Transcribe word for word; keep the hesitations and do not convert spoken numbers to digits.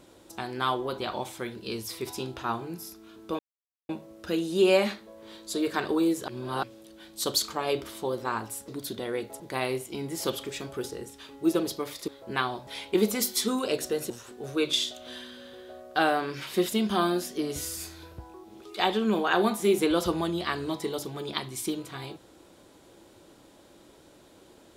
and now what they're offering is fifteen pounds per year, so you can always um, subscribe for that. Able to direct. Guys, in this subscription process, Wisdom is profitable. Now if it is too expensive, of which um fifteen pounds is, I don't know, I want to say it's a lot of money and not a lot of money at the same time.